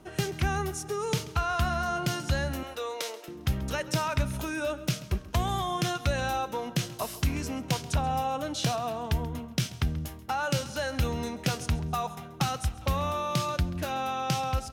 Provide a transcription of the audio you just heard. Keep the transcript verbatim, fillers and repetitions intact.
Wohin kannst du alle Sendungen drei Tage früher und ohne Werbung auf diesen Portalen schauen? Alle Sendungen kannst du auch als Podcast